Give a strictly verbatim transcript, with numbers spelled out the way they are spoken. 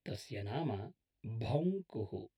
तस्य नाम भौंकुः।